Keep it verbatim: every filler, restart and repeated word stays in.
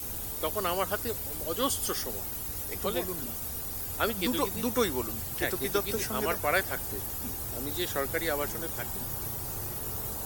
তখন আমার হাতে অজস্র সময়। আমি দুটোই বলুন, আমার পাড়ায় থাকতে আমি যে সরকারি আবাসনে থাকি